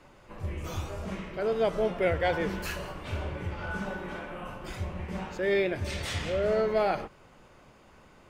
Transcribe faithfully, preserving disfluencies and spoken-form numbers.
Katsotaan pumppia käsissä. Siinä. Hyvä.